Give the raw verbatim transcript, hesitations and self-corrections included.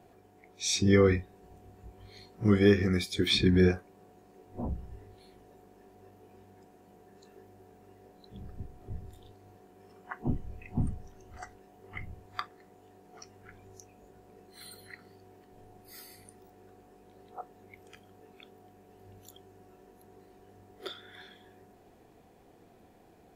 силой, уверенностью в себе.